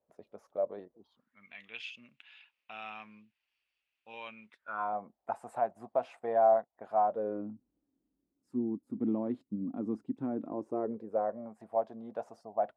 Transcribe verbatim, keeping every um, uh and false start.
sich das, glaube ich, im Englischen. Ähm, und ähm, das ist halt super schwer gerade zu, zu beleuchten. Also es gibt halt Aussagen, die sagen, sie wollte nie, dass es so weit